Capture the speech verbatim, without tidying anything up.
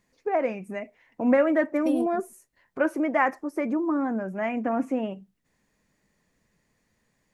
diferentes, né? O meu ainda tem Sim. algumas proximidades por ser de humanas, né? Então, assim,